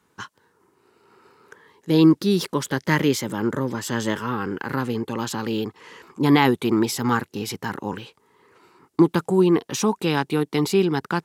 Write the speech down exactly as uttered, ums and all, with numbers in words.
Vein kiihkosta tärisevän rouva Sazeran ravintolasaliin ja näytin, missä markiisitar oli. Mutta kuin sokeat, joiden silmät